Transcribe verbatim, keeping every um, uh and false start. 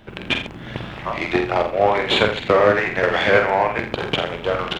Uh, he didn't have more than seven thirty, he never had on it. The Attorney General